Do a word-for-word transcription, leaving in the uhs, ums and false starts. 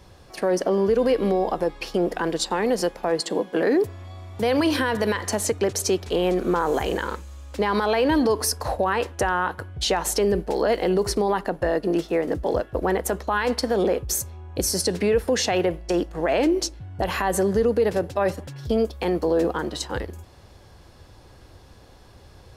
throws a little bit more of a pink undertone as opposed to a blue. Then we have the Matte-tastic lipstick in Marlena. Now Marlena looks quite dark just in the bullet. It looks more like a burgundy here in the bullet, but when it's applied to the lips, it's just a beautiful shade of deep red that has a little bit of a both pink and blue undertone.